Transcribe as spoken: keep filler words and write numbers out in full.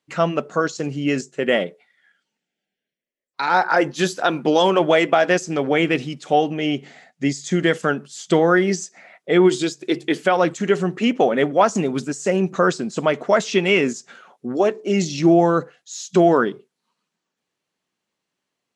become the person he is today. I, I just, I'm blown away by this and the way that he told me these two different stories. It was just, it, it felt like two different people, and it wasn't, it was the same person. So my question is, what is your story?